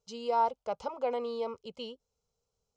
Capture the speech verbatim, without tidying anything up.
जी R कथं गणनीयम् इति?